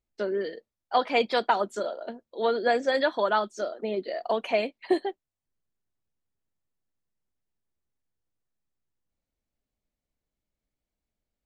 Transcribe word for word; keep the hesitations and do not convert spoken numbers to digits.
就是 OK 就到这了，我人生就活到这，你也觉得 OK？